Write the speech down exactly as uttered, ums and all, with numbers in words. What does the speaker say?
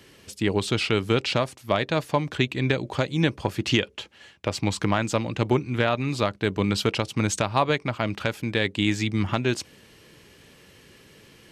dass die russische Wirtschaft weiter vom Krieg in der Ukraine profitiert. Das muss gemeinsam unterbunden werden, sagte Bundeswirtschaftsminister Habeck nach einem Treffen der G sieben Handels-